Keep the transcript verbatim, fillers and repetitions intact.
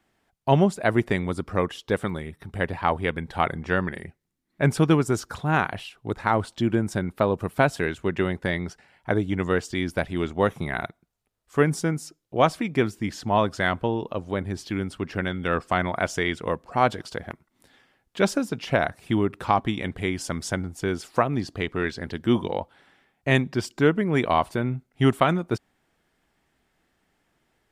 Almost everything was approached differently compared to how he had been taught in Germany. And so there was this clash with how students and fellow professors were doing things at the universities that he was working at. For instance, Wasfi gives the small example of when his students would turn in their final essays or projects to him. Just as a check, he would copy and paste some sentences from these papers into Google, and disturbingly often, he would find that the